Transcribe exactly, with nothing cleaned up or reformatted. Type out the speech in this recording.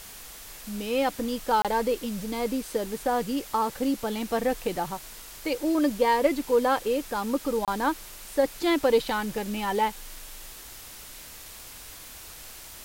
में अपनी कारा दे इंजनै दी सर्विसा गी आखरी पलें पर रक्खे दा हा, ते हून गैरज कोला एह् कम्म करोआना सच्चैं परेशान करने आह्‌ला ऐ।